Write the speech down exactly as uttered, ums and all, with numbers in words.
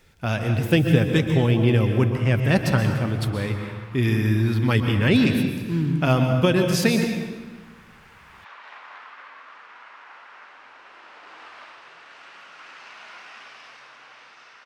Uh, and to think that Bitcoin, you know, would have that time come its way is might be naive. Mm. Um, but at the same